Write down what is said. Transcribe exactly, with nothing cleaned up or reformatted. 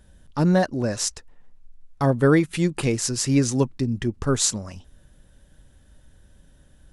On that list are very few cases he has looked into personally.